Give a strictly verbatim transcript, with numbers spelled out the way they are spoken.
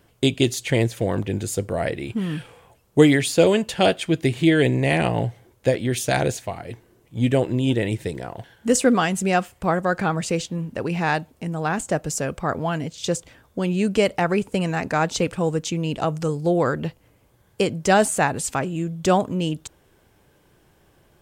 it gets transformed into sobriety. Hmm. Where you're so in touch with the here and now that you're satisfied. You don't need anything else. This reminds me of part of our conversation that we had in the last episode, part one. It's just when you get everything in that God-shaped hole that you need of the Lord, it does satisfy. You don't need